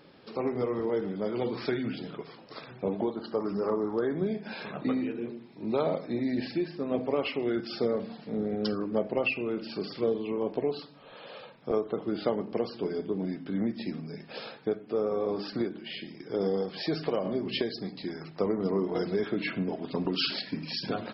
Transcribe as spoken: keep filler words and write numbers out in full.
Второй мировой войны, наградах союзников в годы Второй мировой войны. И, да, и, естественно, напрашивается, напрашивается сразу же вопрос, такой самый простой, я думаю, и примитивный. Это следующий. Все страны, участники Второй мировой войны, их очень много, там больше шестидесяти,